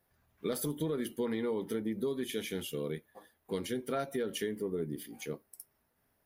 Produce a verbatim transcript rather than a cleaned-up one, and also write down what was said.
La struttura dispone inoltre di dodici ascensori, concentrati al centro dell'edificio.